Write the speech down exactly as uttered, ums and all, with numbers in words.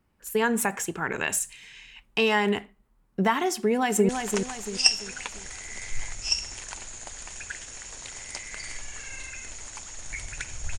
It's the unsexy part of this. And that is realizing, realizing, realizing, realizing.